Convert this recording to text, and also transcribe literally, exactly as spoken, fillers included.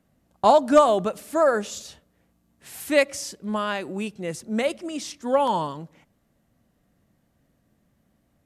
I'll go, but first, fix my weakness. Make me strong